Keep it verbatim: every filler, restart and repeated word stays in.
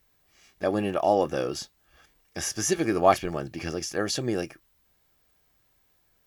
that went into all of those, specifically the Watchmen ones, because like there were so many like